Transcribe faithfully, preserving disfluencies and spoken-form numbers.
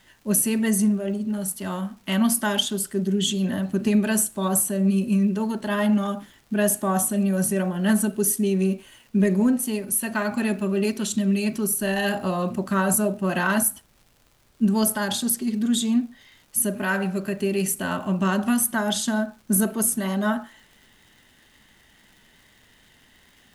osebe z invalidnostjo, enostarševske družine, potem brezposelni in dolgotrajno brezposelni oziroma nezaposljivi, begunci. Vsekakor je pa v letošnjem letu se pokazal porast dvostarševskih družin, se pravi, v katerih sta oba dva starša zaposlena.